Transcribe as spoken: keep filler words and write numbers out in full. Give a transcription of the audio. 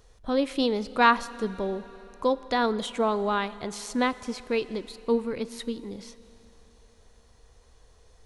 Polyphemus grasped the bowl, gulped down the strong wine, and smacked his great lips over its sweetness.